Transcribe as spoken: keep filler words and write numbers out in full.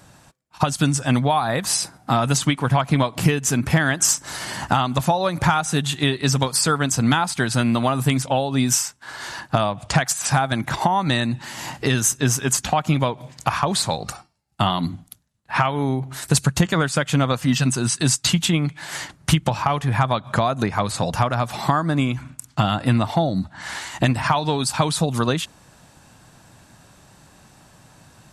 husbands and wives. Uh, this week we're talking about kids and parents. Um, the following passage is about servants and masters, and the, one of the things all these uh, texts have in common is, is it's talking about a household. Um, how this particular section of Ephesians is, is teaching people how to have a godly household, how to have harmony uh, in the home, and how those household relations